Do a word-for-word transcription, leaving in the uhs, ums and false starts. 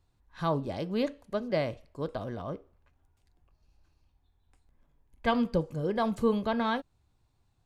hầu giải quyết vấn đề của tội lỗi. Trong tục ngữ Đông phương có nói,